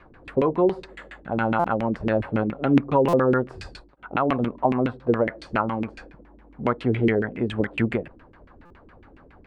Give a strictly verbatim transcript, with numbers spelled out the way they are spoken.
vocals, and I want to have an uncolored, I want an almost direct sound. What you hear is what you get.